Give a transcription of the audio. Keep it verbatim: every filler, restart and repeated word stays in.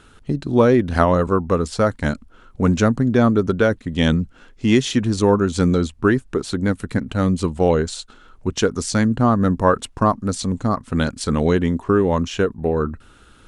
He delayed, however, but a second. When jumping down to the deck again, he issued his orders in those brief but significant tones of voice, which at the same time imparts promptness and confidence in a waiting crew on shipboard.